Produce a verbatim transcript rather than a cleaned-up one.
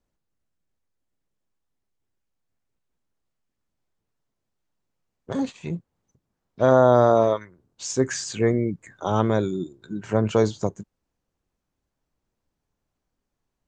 ماشي. آه ستة رينج عمل الفرانشايز بتاعت